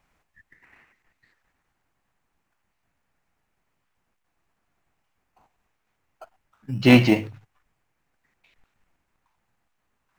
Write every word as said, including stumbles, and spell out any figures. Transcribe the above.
जी जी।